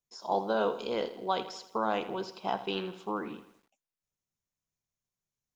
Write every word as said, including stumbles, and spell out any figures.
although it, like Sprite, was caffeine-free.